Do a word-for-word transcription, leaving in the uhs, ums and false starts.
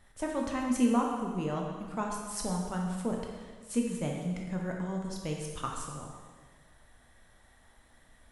Several times he locked the wheel and crossed the swamp on foot, zigzagging to cover all the space possible.